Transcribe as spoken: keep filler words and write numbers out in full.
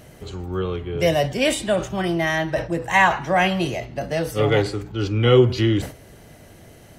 It's really good. Then additional twenty-nine, but without draining it. Those okay, so there's no juice.